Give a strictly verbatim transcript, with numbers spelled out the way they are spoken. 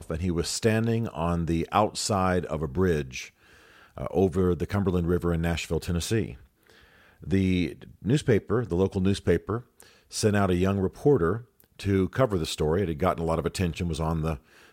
and he was standing on the outside of a bridge uh, over the Cumberland River in Nashville, Tennessee. The newspaper, the local newspaper, sent out a young reporter to cover the story. It had gotten a lot of attention, was on the